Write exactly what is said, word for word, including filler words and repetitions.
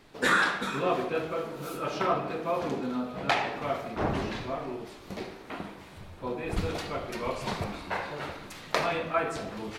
Labi, tad par, ar šādu te papildinātu darbu kārtību, kurš varbūt. Paldies, darbu kārtību apsakums. Aicinu, lūdzu.